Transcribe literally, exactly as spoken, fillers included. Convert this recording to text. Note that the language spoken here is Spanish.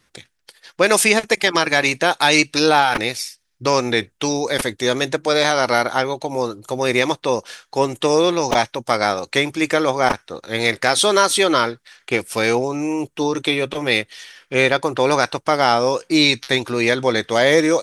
Bueno, fíjate que Margarita, hay planes donde tú efectivamente puedes agarrar algo como, como diríamos todo, con todos los gastos pagados. ¿Qué implican los gastos? En el caso nacional, que fue un tour que yo tomé, era con todos los gastos pagados y te incluía el boleto aéreo